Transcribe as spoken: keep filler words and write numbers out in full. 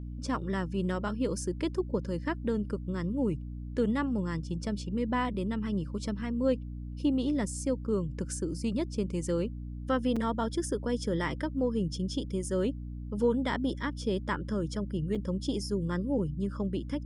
trọng là vì nó báo hiệu sự kết thúc của thời khắc đơn cực ngắn ngủi từ năm một nghìn chín trăm chín mươi ba đến năm hai nghìn không trăm hai mươi, khi Mỹ là siêu cường thực sự duy nhất trên thế giới, và vì nó báo trước sự quay trở lại các mô hình chính trị thế giới, vốn đã bị áp chế tạm thời trong kỷ nguyên thống trị dù ngắn ngủi nhưng không bị thách